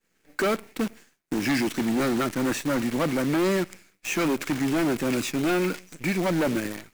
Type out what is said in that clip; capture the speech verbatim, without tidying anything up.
Cotte, le juge au tribunal international du droit de la mer, sur le tribunal international du droit de la mer.